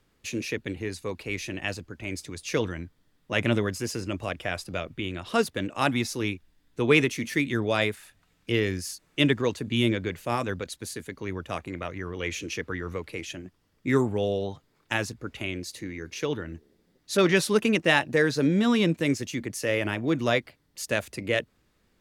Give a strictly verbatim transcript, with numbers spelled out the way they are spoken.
relationship and his vocation as it pertains to his children. Like, in other words, this isn't a podcast about being a husband. Obviously, the way that you treat your wife is integral to being a good father, but specifically we're talking about your relationship or your vocation, your role as it pertains to your children. So just looking at that, there's a million things that you could say, and I would like Steph to get